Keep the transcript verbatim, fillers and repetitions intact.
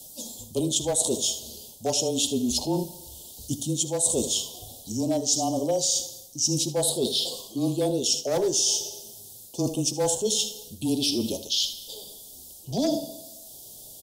Birinchi bosqich boshlanishdagi uchqun, ikkinchi bosqich yo'nalishni aniqlash, uchinchi bosqich o'rganish, olish, to'rtinchi bosqich berish, o'rgatish. Bu